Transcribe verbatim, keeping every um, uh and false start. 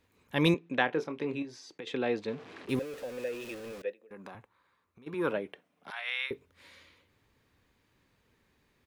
I mean, that is something he's specialized in. Even in Formula E, he's been very good at that. Maybe you're right. I